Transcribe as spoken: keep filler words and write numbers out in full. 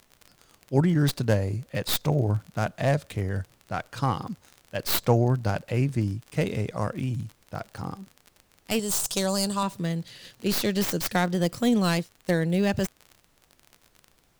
Order yours today at store dot avcare dot com. That's store dot avcare dot com. Hey, this is Carol Ann Hoffman. Be sure to subscribe to The Clean Life. There are new episodes.